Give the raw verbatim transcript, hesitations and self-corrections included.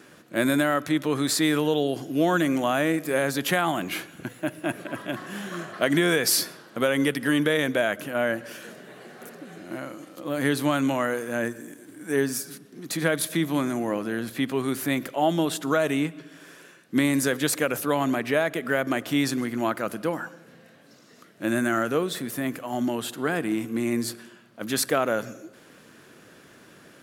And then there are people who see the little warning light as a challenge. I can do this. I bet I can get to Green Bay and back. All right. Uh, well, here's one more. Uh, there's two types of people in the world. There's people who think almost ready means I've just got to throw on my jacket, grab my keys, and we can walk out the door. And then there are those who think almost ready means I've just got to